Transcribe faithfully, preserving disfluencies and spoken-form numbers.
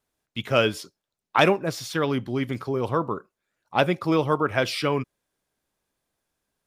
because I don't necessarily believe in Khalil Herbert. I think Khalil Herbert has shown